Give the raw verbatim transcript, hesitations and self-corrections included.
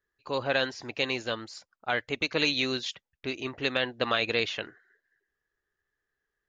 coherence mechanisms are typically used to implement the migration.